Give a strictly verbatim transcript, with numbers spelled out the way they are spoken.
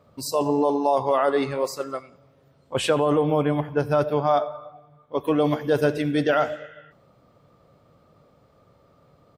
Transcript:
صلى الله عليه وسلم. وشر الأمور محدثاتها وكل محدثة بدعة